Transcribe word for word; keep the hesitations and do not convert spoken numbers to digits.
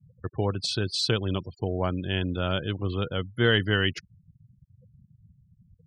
report. It's, it's certainly not the full one, and uh, it was a, a very, very